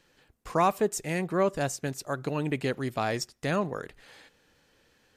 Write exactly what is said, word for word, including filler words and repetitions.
Profits and growth estimates are going to get revised downward.